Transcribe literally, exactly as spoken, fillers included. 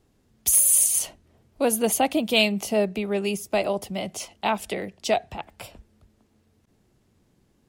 Psst was the second game to be released by Ultimate after Jetpack.